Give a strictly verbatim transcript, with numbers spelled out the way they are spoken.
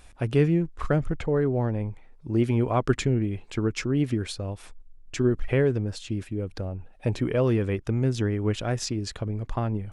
I give you preparatory warning, leaving you opportunity to retrieve yourself, to repair the mischief you have done, and to alleviate the misery which I see is coming upon you.